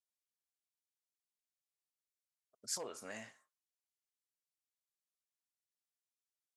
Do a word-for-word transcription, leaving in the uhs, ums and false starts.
そうですね。